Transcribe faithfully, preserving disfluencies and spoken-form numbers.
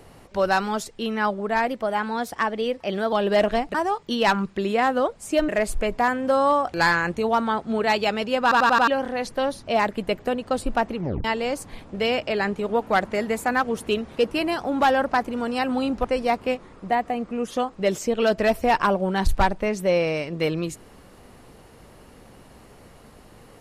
podamos inaugurar y podamos abrir el nuevo albergue y ampliado, siempre respetando la antigua muralla medieval y los restos eh, arquitectónicos y patrimoniales del antiguo cuartel de San Agustín, que tiene un valor patrimonial muy importante, ya que data incluso del siglo trece algunas partes de, del mismo.